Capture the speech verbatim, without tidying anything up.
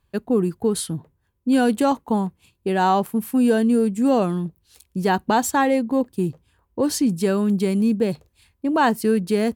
kòríkòsùn. Ní ọjọ́ kan, ìràwọ̀ funfun yọ ní ojú ọ̀run. Ìjàpá sáré gòkè, ó sì jẹ oúnjẹ níbẹ̀. Nígbà tí ó jẹ ẹ́